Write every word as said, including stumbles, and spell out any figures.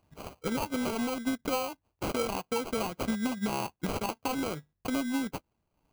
Eléyìí máa mójútó ṣe àkóso àti gbígba ìsákọ́lẹ̀ tríbùt.